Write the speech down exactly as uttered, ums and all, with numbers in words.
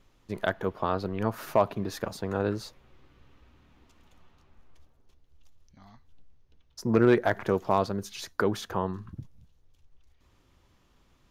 Using ectoplasm, you know how fucking disgusting that is? No. It's literally ectoplasm, it's just ghost cum.